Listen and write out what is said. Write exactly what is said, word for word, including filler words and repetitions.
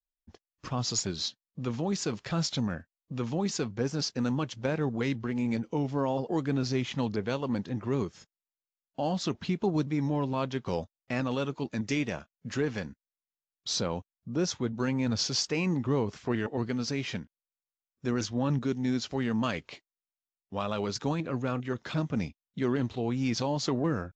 processes, the voice of customer, the voice of business in a much better way, bringing in overall organizational development and growth. Also, people would be more logical, analytical and data-driven. So, this would bring in a sustained growth for your organization. There is one good news for your Mike. While I was going around your company, your employees also were,